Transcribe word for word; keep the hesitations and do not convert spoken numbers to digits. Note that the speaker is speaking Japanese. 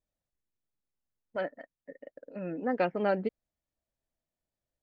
まあ、うん、なんかそんな、